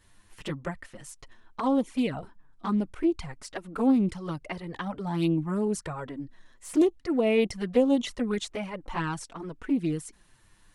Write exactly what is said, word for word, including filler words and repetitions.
After breakfast, Alethea, on the pretext of going to look at an outlying rose garden, slipped away to the village through which they had passed on the previous